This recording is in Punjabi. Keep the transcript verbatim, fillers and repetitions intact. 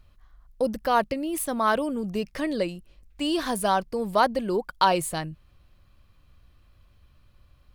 ਉਦਘਾਟਨੀ ਸਮਾਰੋਹ ਨੂੰ ਦੇਖਣ ਲਈ ਤੀਹ ਹਜ਼ਾਰ ਤੋਂ ਵੱਧ ਲੋਕ ਆਏ ਸਨ।